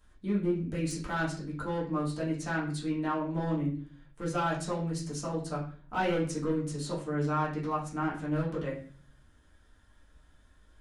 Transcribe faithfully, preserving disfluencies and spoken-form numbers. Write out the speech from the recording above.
You needn't be surprised to be called most any time between now and morning, for as I told Mister Salter, I ain't a-going to suffer as I did last night for nobody.